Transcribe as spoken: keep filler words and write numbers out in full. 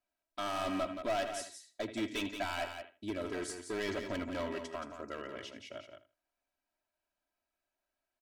Um, but I do think that, you know, there's there is a point of no return for the relationship.